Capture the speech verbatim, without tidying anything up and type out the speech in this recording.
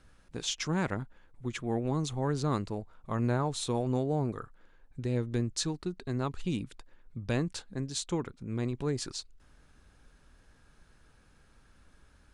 The strata, which were once horizontal, are now so no longer. They have been tilted and upheaved, bent and distorted in many places.